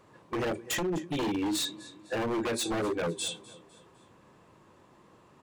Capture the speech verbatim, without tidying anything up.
We have two E's, and we've got some other notes.